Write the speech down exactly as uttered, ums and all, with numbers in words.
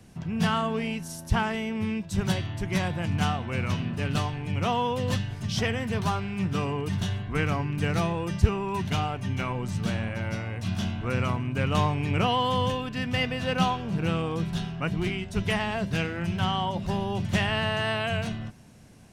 Now it's time to make together. Now we're on the long road, sharing the one load. We're on the road to God knows where. We're on the long road, maybe the wrong road, but we together now, who cares?